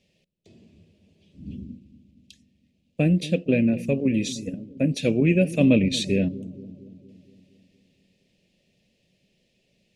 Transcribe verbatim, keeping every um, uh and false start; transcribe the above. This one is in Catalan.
Panxa plena fa bullícia, panxa buida fa malícia.